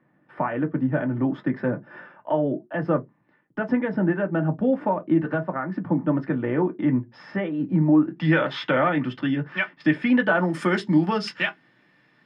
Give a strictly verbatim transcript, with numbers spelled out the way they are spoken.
fejle på de her analogsticks her. Og altså, der tænker jeg sådan lidt, at man har brug for et referencepunkt, når man skal lave en sag imod de her større industrier. Ja. Så det er fint, at der er nogle first movers. Ja.